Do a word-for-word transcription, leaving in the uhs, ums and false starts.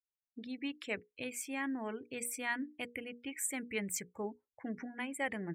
गिबि खेब एशियान अल Asian athletics चेम्पियनशिपखौ खुंफुंनाय जादोंमोन।